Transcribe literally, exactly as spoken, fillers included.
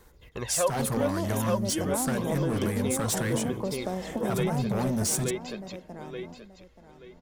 and help stifle our yawns and fret inwardly in frustration. Have I borne the same?